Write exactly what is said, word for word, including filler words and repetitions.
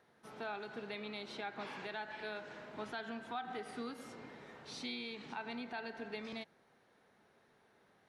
Stă alături de mine și a considerat că o să ajung foarte sus și a venit alături de mine.